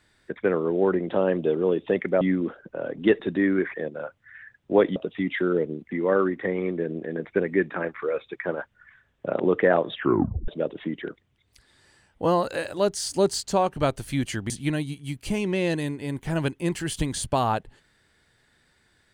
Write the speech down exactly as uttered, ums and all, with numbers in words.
it's been a rewarding time to really think about what you uh, get to do and uh, what you the future, and you are retained, and, and it's been a good time for us to kind of uh, look out and true about the future. Well, uh, let's let's talk about the future, because you know you, you came in, in in kind of an interesting spot.